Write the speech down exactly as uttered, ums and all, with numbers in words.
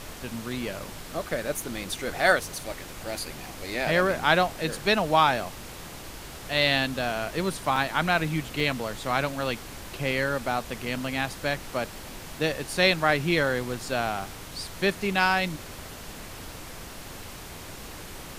than Rio. Okay, that's the main strip. Harris is fucking depressing now, but yeah. Harris, I, mean, I don't. Sure. It's been a while, and uh, it was fine. I'm not a huge gambler, so I don't really care about the gambling aspect. But th it's saying right here it was uh, fifty-nine.